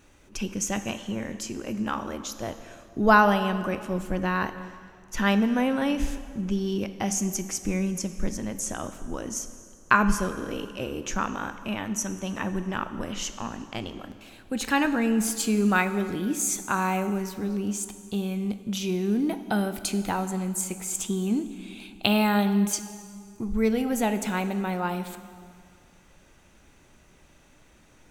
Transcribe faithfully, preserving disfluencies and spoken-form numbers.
take a second here to acknowledge that while I am grateful for that time in my life, the Essence experience of prison itself was absolutely a trauma and something I would not wish on anyone. Which kind of brings to my release. I was released in June of two thousand sixteen and really was at a time in my life